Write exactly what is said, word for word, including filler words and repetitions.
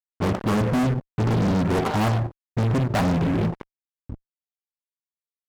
Leuten, die in Burkhardt und in Bamberg.